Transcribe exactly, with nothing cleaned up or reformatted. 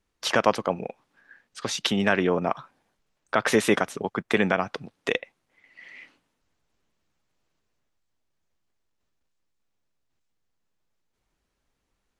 き方とかも少し気になるような学生生活を送ってるんだなと思って。